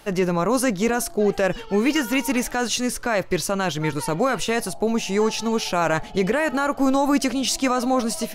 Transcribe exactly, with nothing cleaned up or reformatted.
От Деда Мороза гироскутер. Увидят зрителей сказочный Скайп. Персонажи между собой общаются с помощью елочного шара. Играют на руку и новые технические возможности